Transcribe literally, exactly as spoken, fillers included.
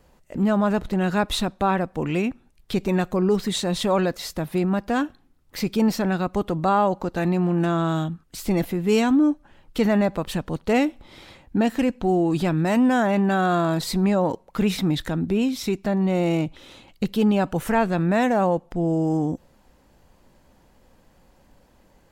Μια ομάδα που την αγάπησα πάρα πολύ και την ακολούθησα σε όλα τις τα βήματα. Ξεκίνησα να αγαπώ τον ΠΑΟΚ όταν ήμουνα στην εφηβεία μου και δεν έπαψα ποτέ, μέχρι που για μένα ένα σημείο κρίσιμης καμπής ήταν εκείνη η αποφράδα μέρα όπου